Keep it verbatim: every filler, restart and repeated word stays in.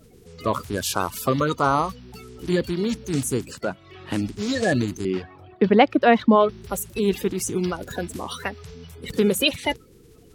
Doch wie schaffen wir das? Liebe Mitinsekten, habt ihr eine Idee? Überlegt euch mal, was ihr für unsere Umwelt machen könnt. Ich bin mir sicher,